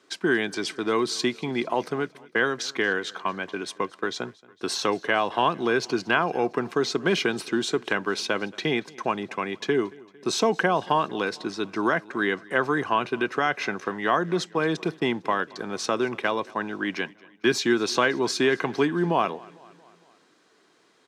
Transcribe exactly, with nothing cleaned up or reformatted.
Experience is for those seeking the ultimate pair of scares, commented a spokesperson. The SoCal Haunt list is now open for submissions through September seventeenth, twenty twenty-two. The SoCal Haunt list is a directory of every haunted attraction from yard displays to theme parks in the Southern California region. This year the site will see a complete remodel.